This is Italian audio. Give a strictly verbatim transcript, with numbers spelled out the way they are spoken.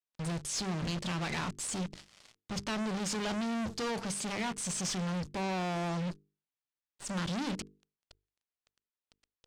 tra ragazzi. Portando l'isolamento, questi ragazzi si sono un po' smarriti.